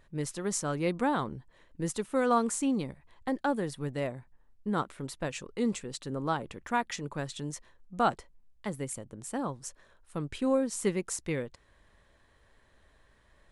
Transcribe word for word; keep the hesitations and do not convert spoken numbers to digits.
Mister Rasselyer-Brown, Mister Furlong Senior, and others were there, not from special interest in the light or traction questions, but, as they said themselves, from pure civic spirit.